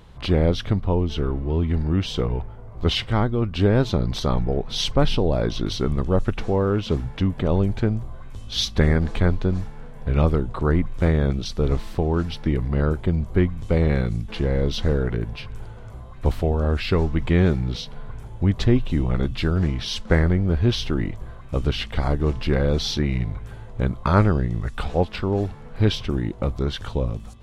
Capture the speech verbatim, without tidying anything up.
Jazz composer William Russo, the Chicago Jazz Ensemble specializes in the repertoires of Duke Ellington, Stan Kenton, and other great bands that have forged the American big band jazz heritage. Before our show begins, we take you on a journey spanning the history of the Chicago jazz scene and honoring the cultural history of this club.